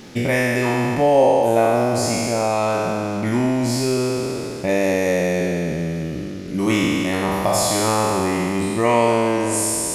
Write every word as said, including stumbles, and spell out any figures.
riprende un po' la musica blues e lui è un appassionato di Blues Brothers.